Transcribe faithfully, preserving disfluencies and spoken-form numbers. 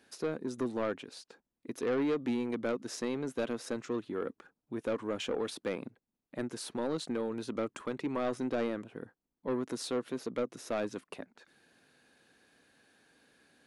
is the largest, its area being about the same as that of Central Europe, without Russia or Spain, and the smallest known is about twenty miles in diameter, or with a surface about the size of Kent.